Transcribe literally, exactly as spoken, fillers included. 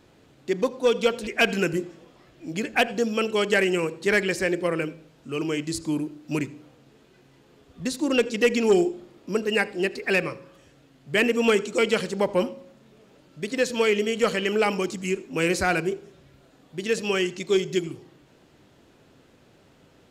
te bëgg koo jot li àdduna bi ngir àddina mën koo jariñoo ci régler seeni problème loolu mooy discours murit discours nag ci déggin woowu mënta ñàkk ñetti élément benn bi mooy ki koy joxe ci boppam bi ci des mooy li muy joxe lim làmboo ci biir mooy risaala bi bi ci des mooy ki koy déglu